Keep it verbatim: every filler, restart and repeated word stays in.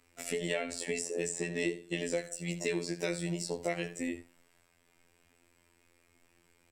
filiale suisse est cédée et les activités aux États-Unis sont arrêtées.